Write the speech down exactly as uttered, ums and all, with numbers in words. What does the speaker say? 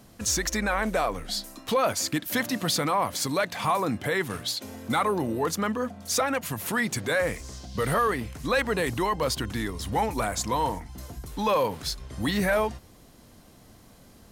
sixty-nine dollars. Plus, get fifty percent off select Holland pavers. Not a rewards member? Sign up for free today. But hurry, Labor Day doorbuster deals won't last long. Lowe's, we help.